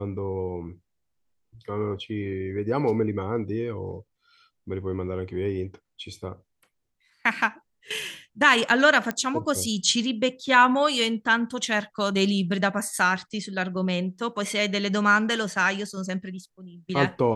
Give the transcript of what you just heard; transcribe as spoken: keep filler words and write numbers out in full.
quando, quando ci vediamo o me li mandi o me li puoi mandare anche via int, ci sta. Dai, allora facciamo Perfetto. Così, ci ribecchiamo, io intanto cerco dei libri da passarti sull'argomento, poi se hai delle domande lo sai, io sono sempre disponibile. Al top.